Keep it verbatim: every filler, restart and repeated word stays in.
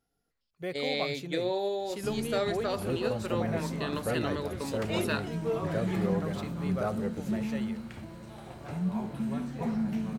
बेखौ Eh, बांसिनै yo sí शिलंनि estaba en Estados बयनिख्रुइबो Unidos, pero como समायनासिन que no sé, no me gustó mucho. O sea, बयनिख्रुइबो गिख्रंथावसिन दैबाज्रुम बुंनाय जायो